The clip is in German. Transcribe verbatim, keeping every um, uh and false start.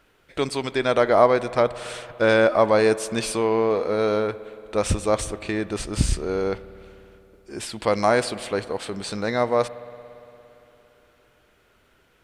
und so, mit denen er da gearbeitet hat, äh, aber jetzt nicht so, äh, dass du sagst, okay, das ist, äh, ist super nice und vielleicht auch für ein bisschen länger was.